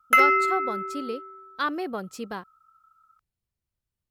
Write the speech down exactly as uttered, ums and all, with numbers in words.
ଗଛ ବଞ୍ଚିଲେ ଆମେ ବଞ୍ଚିବା ।